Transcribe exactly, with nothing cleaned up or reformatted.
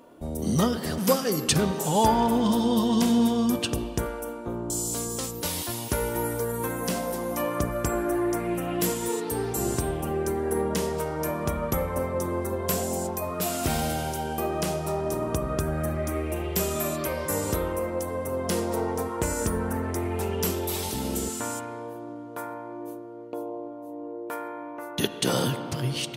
Nach weitem Ort der Tag bricht